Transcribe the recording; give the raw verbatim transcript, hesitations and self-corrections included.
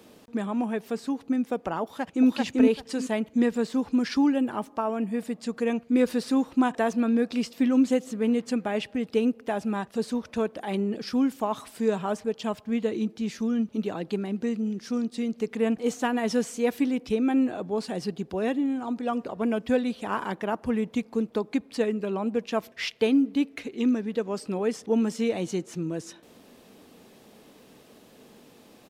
Wir haben halt versucht, mit dem Verbraucher im Gespräch zu sein. Wir versuchen, Schulen auf Bauernhöfe zu kriegen. Wir versuchen, dass man möglichst viel umsetzt. Wenn ich zum Beispiel denke, dass man versucht hat, ein Schulfach für Hauswirtschaft wieder in die Schulen, in die allgemeinbildenden Schulen zu integrieren. Es sind also sehr viele Themen, was also die Bäuerinnen anbelangt, aber natürlich auch Agrarpolitik. Und da gibt es ja in der Landwirtschaft ständig immer wieder was Neues, wo man sich einsetzen muss.